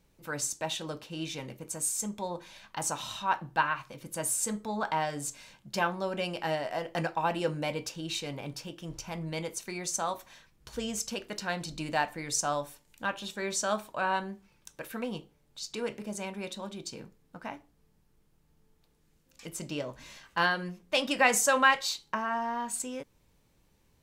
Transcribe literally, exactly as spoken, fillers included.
for a special occasion, if it's as simple as a hot bath, if it's as simple as downloading a, a, an audio meditation and taking ten minutes for yourself, please take the time to do that for yourself. Not just for yourself, um, but for me. Just do it because Andrea told you to, okay? It's a deal. Um, thank you guys so much. Uh, see you.